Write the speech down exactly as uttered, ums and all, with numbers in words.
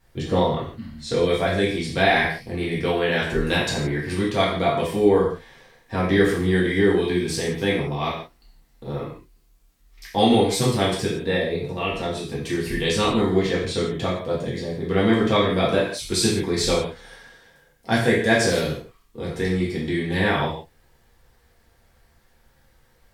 was gone. Mm-hmm. So if I think he's back, I need to go in after him that time of year. Because we've talked about before how deer from year to year will do the same thing a lot. Um, almost sometimes to the day, a lot of times within two or three days. I don't remember which episode we talked about that exactly, but I remember talking about that specifically. So I think that's a, a thing you can do now.